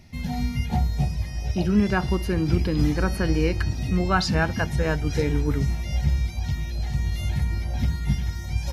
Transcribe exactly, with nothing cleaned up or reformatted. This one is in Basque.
Irunera jotzen duten migratzaileek muga zeharkatzea dute helburu.